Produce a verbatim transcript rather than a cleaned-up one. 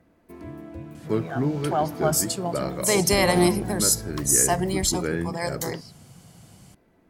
Folklore twelve plus two alternatives. They did. I mean, I think there's seventy or so people there at the very